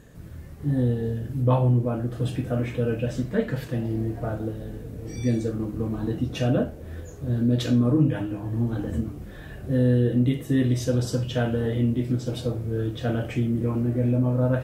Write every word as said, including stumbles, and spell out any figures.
በአሁኑ ባሉት ሆስፒታሎች ደረጃ ሲታይ ከፍተኛ የሚባል ገንዘብ ነው ብሎ ማለት ይቻላል መጨመሩ እንዳለ ሆኖ ማለት ነው እንዴት ሊሰበሰብ ቻለ እንዴት መሰብሰብ ቻላችሁ የሚለውን ነገር ለማብራራት